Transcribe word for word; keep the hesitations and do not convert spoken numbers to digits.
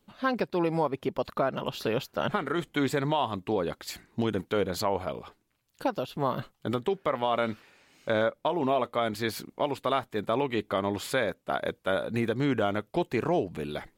hänkä tuli muovikipot kainalossa jostain. Hän ryhtyi sen maahantuojaksi muiden töidensä ohella. Katos vaan. Ja tämän Tupperwaren ä, alun alkaen, siis alusta lähtien tämä logiikka on ollut se, että, että niitä myydään kotirouville.